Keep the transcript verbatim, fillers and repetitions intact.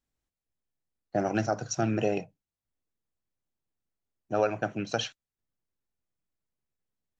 كان الاغنيه اعتقد اسمها المرايه، اللي هو لما كان في المستشفى.